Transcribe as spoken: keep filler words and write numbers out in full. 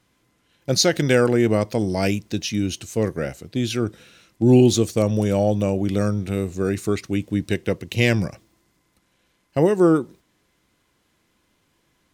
and secondarily about the light that's used to photograph it. These are rules of thumb we all know. We learned the very first week we picked up a camera. However,